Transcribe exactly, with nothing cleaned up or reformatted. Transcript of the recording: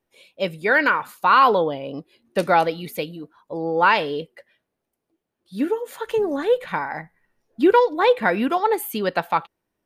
If you're not following the girl that you say you like, you don't fucking like her. You don't like her. You don't want to see what the fuck